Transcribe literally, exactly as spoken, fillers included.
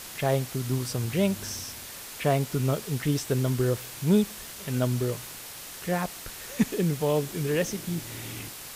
trying to do some drinks, trying to not increase the number of meat and number of crap involved in the recipe.